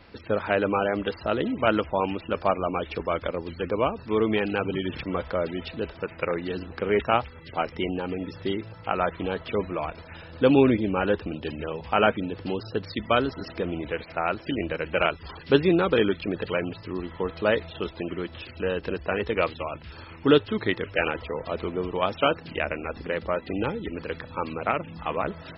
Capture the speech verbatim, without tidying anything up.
ሚስተር ኃይለ ማርያም ደሳለኝ ባለፈው ሐሙስ ለፓርላማቸው ባቀረቡት ዘገባ በኦሮሚያና በሌሎችም አካባቢዎች ለተፈጠረው የህዝብ ቅሬታ ፓርቲና መንግስቴ ኃላፊ ናቸው ብለዋል። ለመሆኑ ይህ ማለት ምንድነው? ኃላፊነት መወሰድ ሲባልስ እስከምን ይደርሳል ሲል ይንደረደራል። በዚህና በሌሎችም የጠቅላይ ሚኒስትሩ ሪፖርት ላይ ሶስት እንግዶች ለትንታኔ ተጋብዘዋል። ሁለቱ ከኢትዮጵያ ናቸው። አቶ ገብሩ አስራት የአረና ትግራይ ፓርቲና የመድረክ አመራር አባል፣